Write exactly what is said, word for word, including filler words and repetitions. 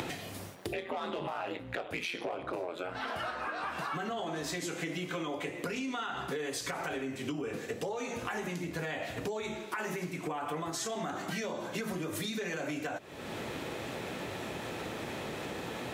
E quando mai capisci qualcosa? Ma no, nel senso che dicono che prima eh, scatta alle ventidue e poi alle ventitré e poi alle ventiquattro, ma insomma io, io voglio vivere la vita.